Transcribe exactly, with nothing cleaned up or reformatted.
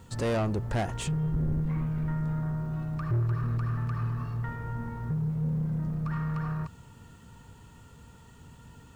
Stay on the patch.